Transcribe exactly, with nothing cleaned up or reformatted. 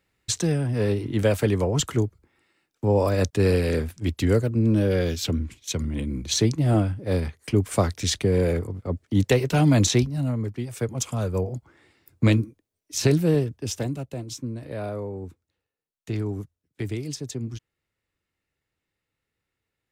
I hvert fald i vores klub, hvor at, øh, vi dyrker den øh, som, som en seniorklub øh, faktisk. Øh, og i dag der er man senior, når man bliver femogtredive år. Men selve standarddansen er jo, det er jo bevægelse til musik.